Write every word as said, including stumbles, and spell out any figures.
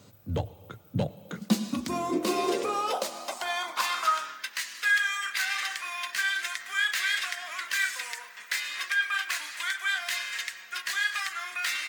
Doc, doc.